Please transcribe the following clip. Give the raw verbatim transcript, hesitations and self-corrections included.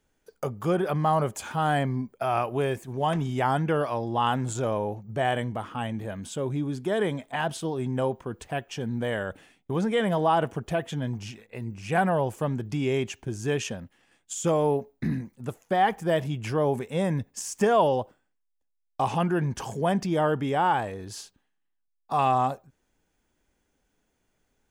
a good amount of time uh, with one Yonder Alonso batting behind him. So he was getting absolutely no protection there. He wasn't getting a lot of protection in in general from the D H position. So the fact that he drove in still one hundred twenty R B Is, uh,